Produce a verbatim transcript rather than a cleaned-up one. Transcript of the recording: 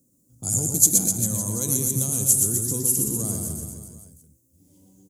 I hope it's gotten there already. If not, it's very close to arriving.